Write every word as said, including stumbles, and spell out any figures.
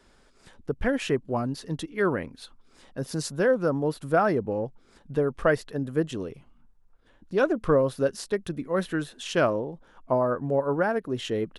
the pear-shaped ones into earrings, and since they're the most valuable, they're priced individually. The other pearls that stick to the oyster's shell are more erratically shaped